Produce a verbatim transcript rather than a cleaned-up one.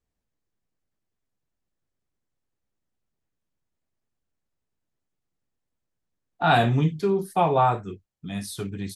Ah, é muito falado, né, sobre